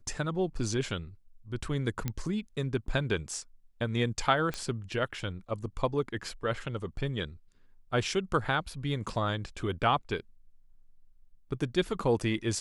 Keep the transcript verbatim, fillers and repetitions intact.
tenable position between the complete independence and the entire subjection of the public expression of opinion, I should perhaps be inclined to adopt it. But the difficulty is